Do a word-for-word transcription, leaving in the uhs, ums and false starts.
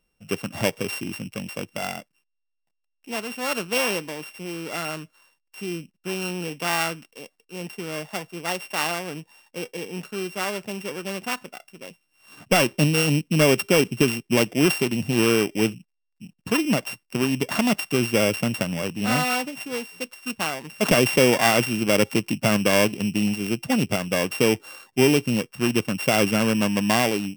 different health issues and things like that. Yeah, there's a lot of variables to um, to bringing the dog into a healthy lifestyle, and it, it includes all the things that we're going to talk about today. Right, and then, you know, it's great because, like, we're sitting here with pretty much three, how much does uh, Sunshine weigh, do you know? Uh, I think she weighs sixty pounds. Okay, so Oz is about a fifty-pound dog, and Beans is a twenty-pound dog, so we're looking at three different sizes. I remember Molly